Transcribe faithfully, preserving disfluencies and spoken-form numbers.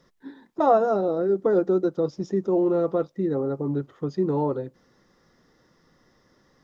No, no, no, e poi ti ho detto, ho assistito a una partita, quella con il Frosinone.